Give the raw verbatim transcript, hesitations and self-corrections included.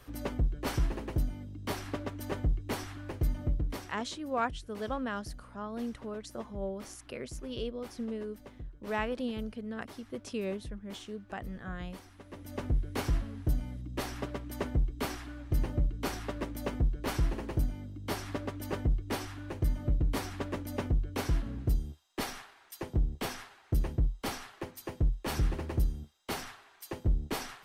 As she watched the little mouse crawling towards the hole, scarcely able to move, Raggedy Ann could not keep the tears from her shoe button eye.